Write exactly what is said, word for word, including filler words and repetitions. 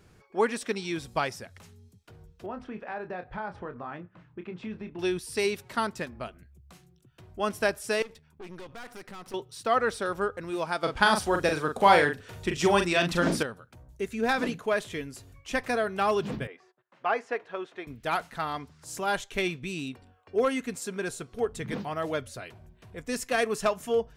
We're just going to use bisect. Once we've added that password line, we can choose the blue Save Content button. Once that's saved, we can go back to the console, start our server, and we will have a password that is required to join the Unturned server. If you have any questions, check out our knowledge base, bisect hosting dot com slash K B, or you can submit a support ticket on our website. If this guide was helpful,